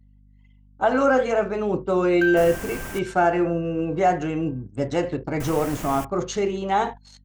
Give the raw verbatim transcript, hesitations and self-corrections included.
Allora gli era venuto il trip di fare un viaggio in viaggetto di tre giorni, insomma, una crocerina